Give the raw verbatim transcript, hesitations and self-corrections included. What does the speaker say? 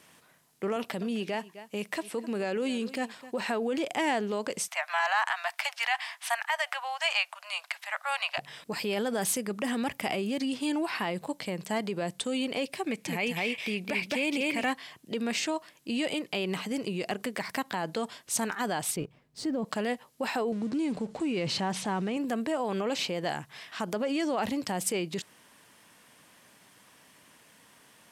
dhulalka miyiga ee ka fog magaalooyinka waxa wali aad looga isticmaalaa ama ka jira sancada gabowda ee gudniinka fircooniga waxyeeladaasi gabdhaha marka ay yar yihiin waxa ay ku keentaa dhibaatooyin ay ka mid tahay dhiigbax keeni kara dhimasho iyo in ay naxdin iyo argagax ka qaado sancadaasi sidoo kale waxa uu gudniinku ku yeeshaa saameyn dambe oo nolosheeda ah haddaba iyadoo arrintaasi ay jirto